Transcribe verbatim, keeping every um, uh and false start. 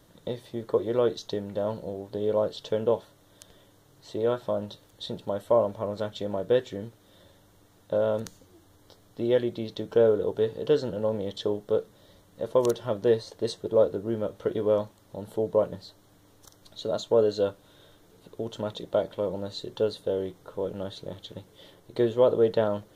if you've got your lights dimmed down or the lights turned off. See, I find since my fire alarm panel is actually in my bedroom, um, the L E Ds do glow a little bit. It doesn't annoy me at all, but if I were to have this, this would light the room up pretty well on full brightness. So that's why there's a automatic backlight on this. It does vary quite nicely actually. It goes right the way down